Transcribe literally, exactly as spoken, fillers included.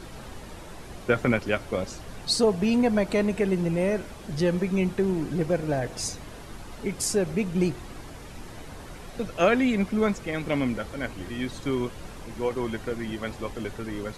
Definitely, of course. So being a mechanical engineer, jumping into liberal arts, it's a big leap. So the early influence came from him, definitely. He used to go to literary events, local literary events,